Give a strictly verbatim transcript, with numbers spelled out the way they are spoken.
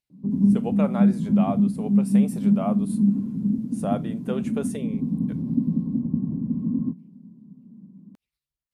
se eu vou para análise de dados, se eu vou para ciência de dados, sabe? Então, tipo assim...